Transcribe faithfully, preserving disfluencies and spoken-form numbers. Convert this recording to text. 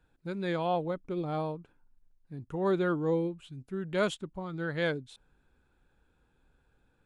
Then they all wept aloud, and tore their robes, and threw dust upon their heads.